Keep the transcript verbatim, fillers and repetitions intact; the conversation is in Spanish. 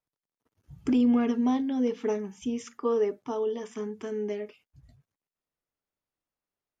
Primo hermano de Francisco de Paula Santander.